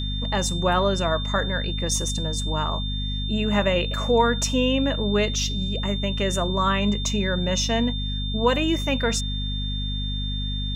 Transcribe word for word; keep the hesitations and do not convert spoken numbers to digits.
as well as our partner ecosystem as well. You have a core team, which I think is aligned to your mission. What do you think are